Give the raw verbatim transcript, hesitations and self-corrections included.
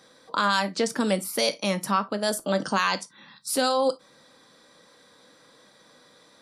uh, just come and sit and talk with us on Clads. So